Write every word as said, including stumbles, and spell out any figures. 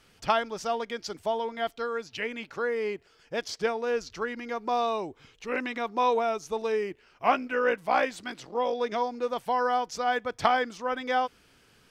Timeless Elegance, and following after her is Janie Creed. It still is Dreaming of Mo. Dreaming of Mo has the lead. Under Advisements rolling home to the far outside, but time's running out.